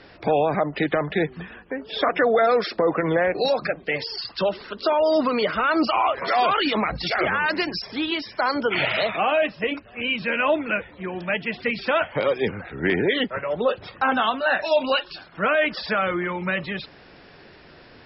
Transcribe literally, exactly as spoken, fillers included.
Poor Humpty Dumpty. It's such a well-spoken lad. Look at this stuff. It's all over me hands. Oh, sorry, Your Majesty. I didn't see you standing there. I think he's an omelette, Your Majesty, sir. Uh, really? An omelette? An omelette? Omelette. Right so, Your Majesty.